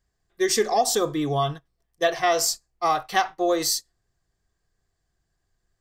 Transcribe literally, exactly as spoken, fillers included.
there should also be one that has uh, Catboy's